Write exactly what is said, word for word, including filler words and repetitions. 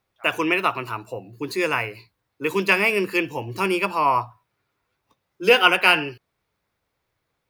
แต่คุณไม่ได้ตอบคำถามผมคุณชื่ออะไรหรือคุณจะให้เงินคืนผมเท่านี้ก็พอเลือกเอาละกัน